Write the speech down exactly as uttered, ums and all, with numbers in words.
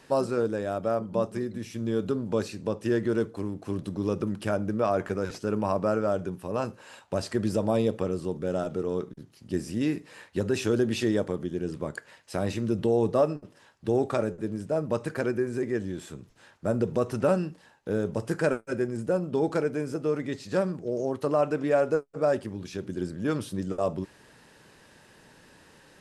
olmaz öyle ya. Ben Batı'yı düşünüyordum. Başı, Batı'ya göre kur, kurguladım kendimi. Arkadaşlarıma haber verdim falan. Başka bir zaman yaparız o beraber o geziyi. Ya da şöyle bir şey yapabiliriz bak. Sen şimdi doğudan Doğu Karadeniz'den Batı Karadeniz'e geliyorsun. Ben de batıdan e, Batı Karadeniz'den Doğu Karadeniz'e doğru geçeceğim. O ortalarda bir yerde belki buluşabiliriz biliyor musun? İlla